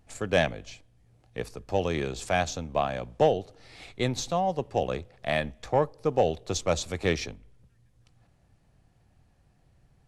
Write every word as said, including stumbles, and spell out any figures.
for damage. If the pulley is fastened by a bolt, install the pulley and torque the bolt to specification.